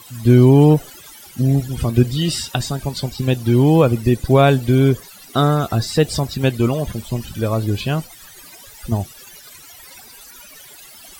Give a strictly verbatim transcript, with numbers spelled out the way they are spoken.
de haut, ou enfin de dix à cinquante centimètres de haut, avec des poils de un à sept centimètres de long en fonction de toutes les races de chiens. Non.